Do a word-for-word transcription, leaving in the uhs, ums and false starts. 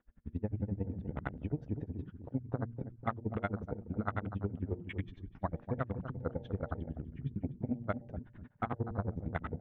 via l'email de la radio, c'est-à-dire contact arobase la radio de l'Autriche point fr, attaché à la radio de l'Autriche, donc contact arobase la